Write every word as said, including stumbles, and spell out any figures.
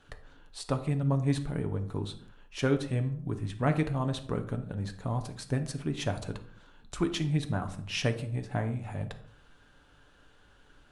stuck in among his periwinkles, showed him with his ragged harness broken and his cart extensively shattered, twitching his mouth and shaking his hanging head.